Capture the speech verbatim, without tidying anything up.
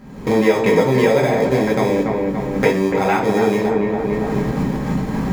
คนเดียวเก็บไว้คนเดียวก็ได้ไม่ต้องต้องเป็นภาระตรงนี้